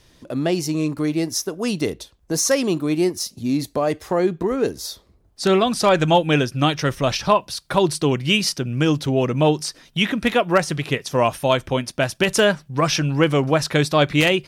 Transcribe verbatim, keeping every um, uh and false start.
amazing ingredients that we did. The same ingredients used by pro brewers. So alongside the malt miller's nitro-flushed hops, cold-stored yeast and milled-to-order malts, you can pick up recipe kits for our five points Best Bitter, Russian River West Coast I P A